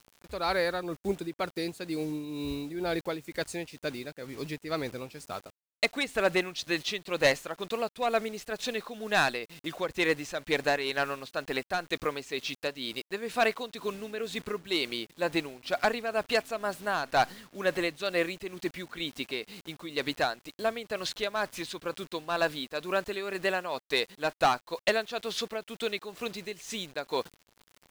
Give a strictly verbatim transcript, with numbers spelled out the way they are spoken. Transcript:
erano il punto di partenza di, un, di una riqualificazione cittadina che oggettivamente non c'è stata. È questa la denuncia del centrodestra contro l'attuale amministrazione comunale. Il quartiere di San Pier d'Arena, nonostante le tante promesse ai cittadini, deve fare i conti con numerosi problemi. La denuncia arriva da Piazza Masnata, una delle zone ritenute più critiche, in cui gli abitanti lamentano schiamazzi e soprattutto malavita durante le ore della notte. L'attacco è lanciato soprattutto nei confronti del sindaco,